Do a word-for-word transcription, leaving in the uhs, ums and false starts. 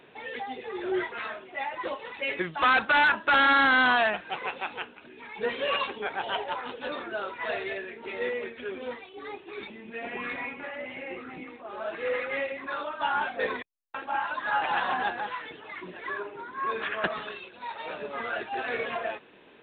Bye bye bye.